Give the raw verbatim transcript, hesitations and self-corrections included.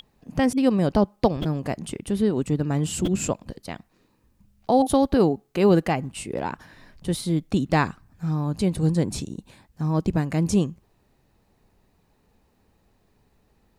但是又没有到冻那种感觉，就是我觉得蛮舒爽的这样。欧洲对我给我的感觉啦，就是地大，然后建筑很整齐，然后地板干净，